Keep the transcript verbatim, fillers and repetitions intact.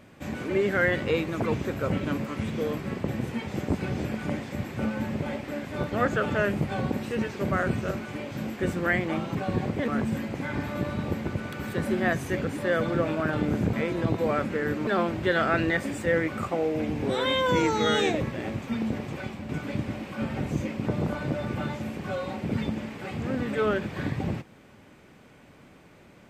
Me, her, and Aiden will go pick up them from school. Or it's okay. She'll just go by herself. It's raining. Since he has sickle cell, we don't want him. Aiden don't go out very much. You know, get an unnecessary cold or fever or anything. What are you doing?